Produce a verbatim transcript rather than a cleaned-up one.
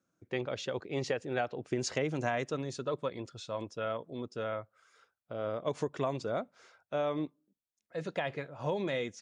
Ik denk als je ook inzet inderdaad op winstgevendheid, dan is het ook wel interessant uh, om het, uh, uh, ook voor klanten. Um, even kijken, Homemade.